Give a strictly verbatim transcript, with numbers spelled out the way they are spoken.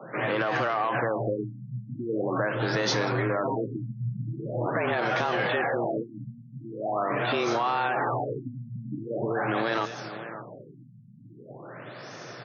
you know, put our offense in the best position. You know, I think having competition uh, team wide, we're going to win on.